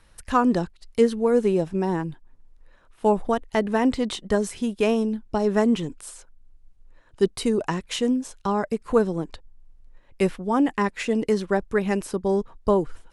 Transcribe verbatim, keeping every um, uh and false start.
conduct is worthy of man. For what advantage does he gain by vengeance? The two actions are equivalent. If one action is reprehensible, both